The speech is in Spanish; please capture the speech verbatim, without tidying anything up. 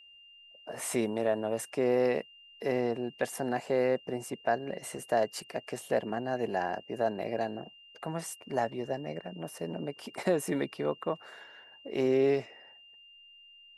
Sí, mira, ¿no ves que el personaje principal es esta chica que es la hermana de la viuda negra, ¿no? ¿Cómo es la viuda negra? No sé, no me equi- si me equivoco. Eh,